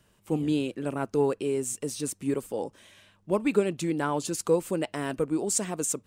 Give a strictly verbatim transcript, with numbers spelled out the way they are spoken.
for me, Lerato, is, is just beautiful. What we're going to do now is just go for an ad, but we also have a surprise